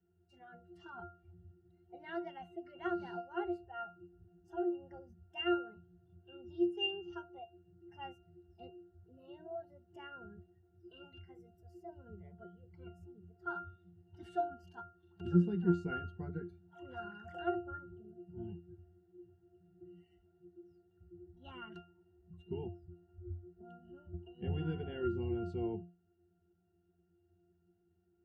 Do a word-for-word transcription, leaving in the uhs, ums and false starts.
and on top. And now that I figured out that a water spout, something goes down, and these things help it because it narrows it down, and because it's a cylinder, but you can't see the top. The phone's top. Is this like your science project? No, it's kind of fun to do. Mm. Yeah. It's cool. Mm-hmm. And we live in Arizona, so